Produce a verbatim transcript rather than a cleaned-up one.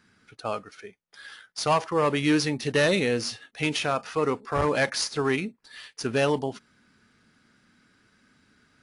photography. Software I'll be using today is PaintShop Photo Pro X three. It's available